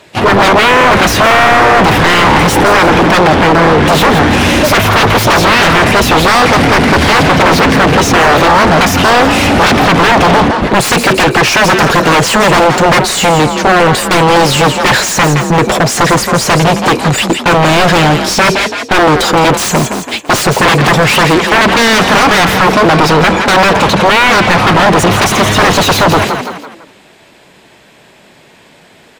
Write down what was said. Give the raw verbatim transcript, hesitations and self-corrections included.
La manifestation des frères Christophe avec la pendant des juges, ça fera plus les juges rentrer ce genre, pour que les autres puissent venir parce que le problème d'abord. On sait que quelque chose est en préparation et va nous tomber dessus, mais tout le monde ferme les yeux, personne ne prend ses responsabilités, confie amer et inquiet à notre médecin. Et son collègue de renchérir. On a bien pour affronter la besoin d'un autre équipement et pour avoir des infrastructures de ce genre.